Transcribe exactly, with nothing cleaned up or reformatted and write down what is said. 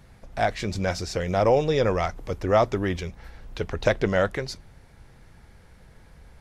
actions necessary, not only in Iraq, but throughout the region, to protect Americans